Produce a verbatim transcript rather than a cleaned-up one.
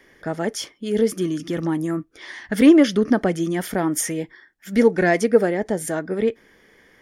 атаковать и разделить Германию. В Риме ждут нападения Франции. В Белграде говорят о заговоре